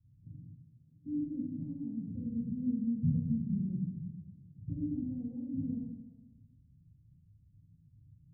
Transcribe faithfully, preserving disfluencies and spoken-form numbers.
Even a sign says it's me, you talking to me. Please enter a lane to